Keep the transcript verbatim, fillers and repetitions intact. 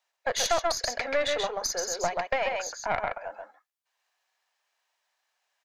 but shops and commercial offices like banks are open.